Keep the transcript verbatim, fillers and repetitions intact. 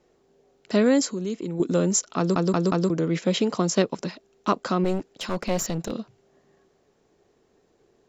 Parents who live in Woodlands are looking look, look, look to the refreshing concept of the upcoming childcare centre.